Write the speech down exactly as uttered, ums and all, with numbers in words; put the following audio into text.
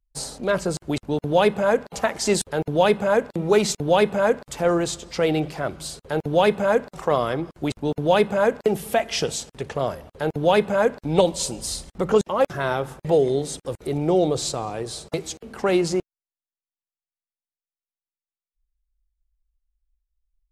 matters. We will wipe out taxes and wipe out waste, wipe out terrorist training camps and wipe out crime. We will wipe out infectious decline and wipe out nonsense, because I have balls of enormous size. It's crazy.